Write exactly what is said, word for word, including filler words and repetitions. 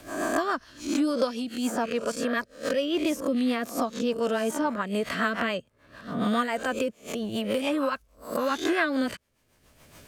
त्यो दही पिइसकेपछि मात्रै त्यसको मियाद सकिएको रहेछ भन्ने थाहा पाएँ। मलाई त त्यति बेलै वाक्क वाक्कै आउन